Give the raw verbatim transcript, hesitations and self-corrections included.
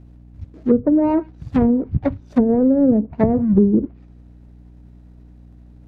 Whittemore sang a solo record deal.